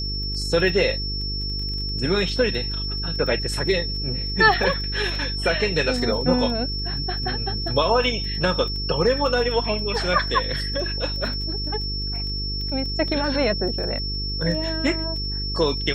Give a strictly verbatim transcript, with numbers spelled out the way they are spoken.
それで、自分一人でとか言って叫ん叫んでんですけど、なんか、うんうん、周り、なんか誰も何も反応しなくて。めっちゃ気まずいやつですよね。結構気